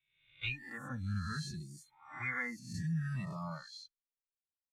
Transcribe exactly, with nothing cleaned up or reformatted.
Eight different universities. We raised two million dollars.